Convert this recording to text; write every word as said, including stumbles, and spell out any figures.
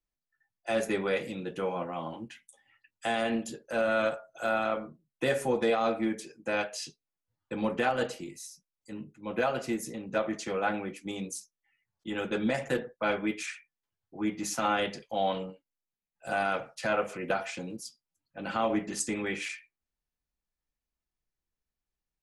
as there were in the Doha round. And uh, um, therefore, they argued that the modalities, in modalities in W T O language means, you know, the method by which we decide on uh, tariff reductions and how we distinguish